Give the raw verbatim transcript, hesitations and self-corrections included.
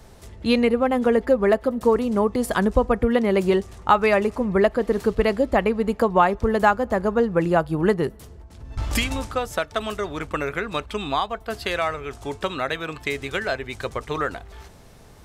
இந்நிறுவனங்களுக்கு விளக்கம் கோரி நோட்டீஸ் அனுப்பப்பட்டுள்ள நிலையில் அவை அளிக்கும் விளக்கத்திற்கு பிறகு தடை விதிக்க வாய்ப்புள்ளதாக தகவல் வெளியாகியுள்ளது. திமுக சட்டமன்ற உறுப்பினர்கள் மற்றும் மாவட்ட செயலாளர்கள் கூட்டம் நடைபெறும் தேதிகள் அறிவிக்கப்பட்டுள்ளன.